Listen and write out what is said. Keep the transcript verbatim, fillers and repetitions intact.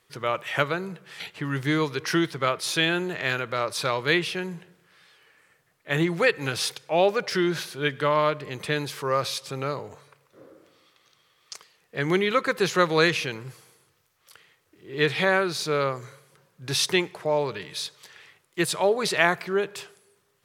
about heaven. He revealed the truth about sin and about salvation. And he witnessed all the truth that God intends for us to know. And when you look at this revelation, it has uh, distinct qualities. It's always accurate.